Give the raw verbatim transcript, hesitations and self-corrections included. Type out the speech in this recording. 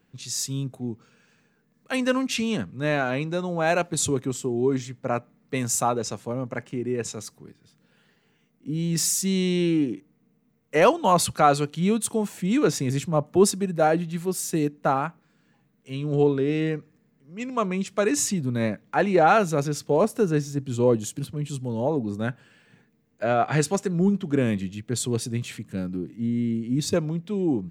vinte e cinco, ainda não tinha, né? Ainda não era a pessoa que eu sou hoje para pensar dessa forma, para querer essas coisas. E se é o nosso caso aqui, eu desconfio, assim, existe uma possibilidade de você estar tá em um rolê minimamente parecido, né? Aliás, as respostas a esses episódios, principalmente os monólogos, né? A resposta é muito grande de pessoas se identificando. E isso é muito